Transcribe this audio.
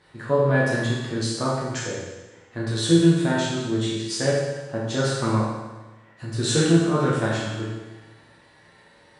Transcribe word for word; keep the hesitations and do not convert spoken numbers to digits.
He called my attention to his stock in trade, and to certain fashions which he said had just come up, and to certain other fashions which